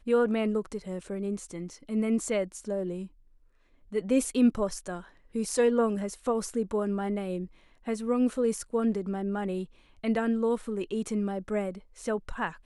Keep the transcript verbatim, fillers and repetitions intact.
The old man looked at her for an instant, and then said slowly, "That this impostor, who so long has falsely borne my name, has wrongfully squandered my money, and unlawfully eaten my bread, shall pack